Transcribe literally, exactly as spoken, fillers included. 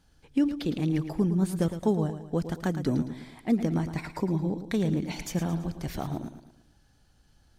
يمكن أن يكون مصدر قوة وتقدم عندما تحكمه قيم الاحترام والتفاهم.